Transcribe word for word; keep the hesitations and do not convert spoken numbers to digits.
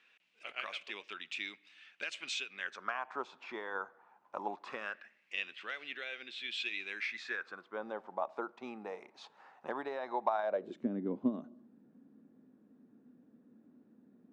across from table thirty-two. That's been sitting there. It's a mattress, a chair, a little tent, and it's right when you drive into Sioux City. There she sits, and it's been there for about thirteen days. And every day I go by it, I just kind of go, huh.